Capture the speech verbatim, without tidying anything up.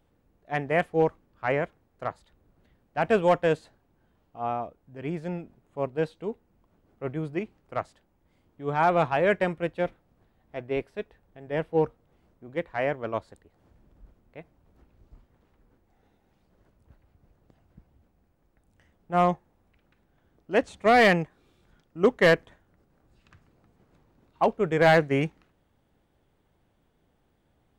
and therefore higher thrust. That is what is uh, the reason for this to produce the thrust. You have a higher temperature at the exit and therefore you get higher velocity. Okay. Now let us try and look at how to derive the